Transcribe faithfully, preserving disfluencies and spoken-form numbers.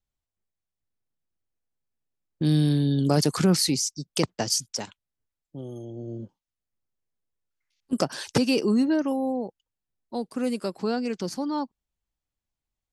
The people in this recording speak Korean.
음, 맞아. 그럴 수 있, 있겠다, 진짜. 어. 그러니까 되게 의외로, 어, 그러니까 고양이를 더 선호하고